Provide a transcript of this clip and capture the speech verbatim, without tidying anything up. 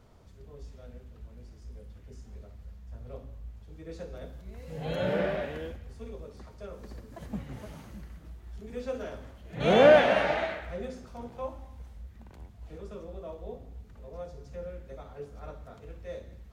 즐거운 시간을 좀 보낼 수 있으면 좋겠습니다. 자, 그럼 준비되셨나요? 네. 소리가 벌써 작잖아 보세요. 준비되셨나요? 네. 다이내믹스 카운터 대명사 로고 나오고 로고나 정체를 내가 알, 알았다 이럴 때